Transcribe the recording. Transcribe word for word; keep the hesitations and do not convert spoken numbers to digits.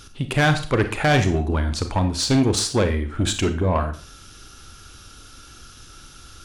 He cast but a casual glance upon the single slave who stood guard.